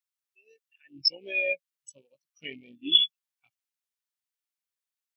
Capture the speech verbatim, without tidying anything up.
پنجم مسابقات پرمیر لیگ